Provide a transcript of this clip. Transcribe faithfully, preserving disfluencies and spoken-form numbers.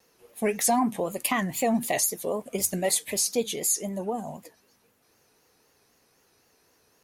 For example, the Cannes Film Festival is the most prestigious in the world.